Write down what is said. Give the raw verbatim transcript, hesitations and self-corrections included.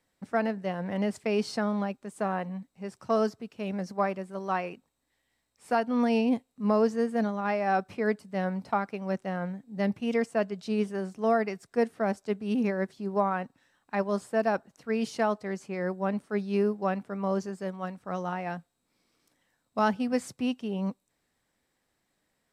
in front of them, and his face shone like the sun. His clothes became as white as the light. Suddenly, Moses and Elijah appeared to them, talking with them. Then Peter said to Jesus, "Lord, it's good for us to be here. If you want, I will set up three shelters here, one for you, one for Moses, and one for Elijah." While he was speaking,